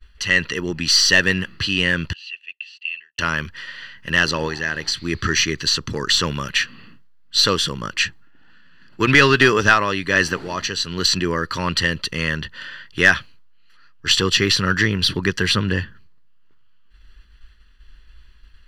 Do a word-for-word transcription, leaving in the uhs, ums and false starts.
tenth. It will be seven p.m. Pacific Standard Time. And as always, addicts, we appreciate the support so much. So, so much. Wouldn't be able to do it without all you guys that watch us and listen to our content. And, yeah, we're still chasing our dreams. We'll get there someday.